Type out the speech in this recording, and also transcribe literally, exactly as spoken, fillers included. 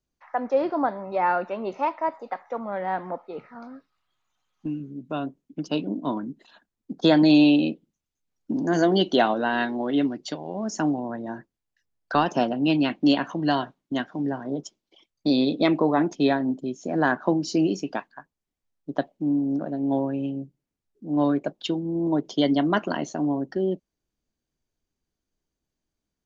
tâm trí của mình vào chuyện gì khác hết, chỉ tập trung vào làm một việc thôi. Ừ, vâng, em thấy cũng ổn. Thiền thì nó giống như kiểu là ngồi yên một chỗ xong rồi à, có thể là nghe nhạc nhẹ không lời, nhạc không lời ấy. Thì em cố gắng thiền thì sẽ là không suy nghĩ gì cả. Thì tập ừ, gọi là ngồi ngồi tập trung, ngồi thiền nhắm mắt lại xong rồi cứ